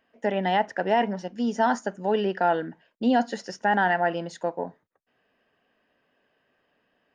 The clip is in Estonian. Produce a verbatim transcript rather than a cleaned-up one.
Rektorina jätkab järgmised viis aastat Volli Kalm, nii otsustas tänane valimiskogu.